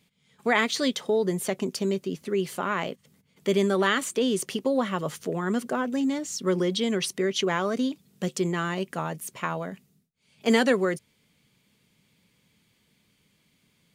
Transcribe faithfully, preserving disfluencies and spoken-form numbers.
We're actually told in Second Timothy three five that in the last days, people will have a form of godliness, religion, or spirituality, but deny God's power. In other words,